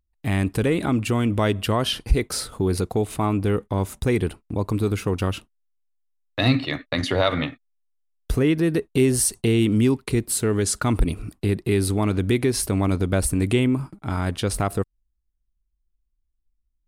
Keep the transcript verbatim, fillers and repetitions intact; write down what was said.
And today I'm joined by Josh Hicks, who is a co-founder of Plated. Welcome to the show, Josh. Thank you. Thanks for having me. Plated is a meal kit service company. It is one of the biggest and one of the best in the game. Uh, just after